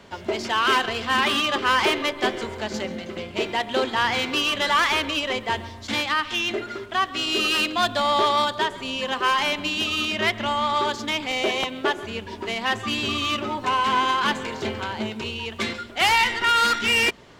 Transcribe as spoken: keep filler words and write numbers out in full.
בשערי העיר האמת עצוב כשמן והידד לו לאמיר לאמיר הידד שני אחים רבים אודות אסיר האמיר את ראש שניהם אסיר והסיר הוא האסיר של האמיר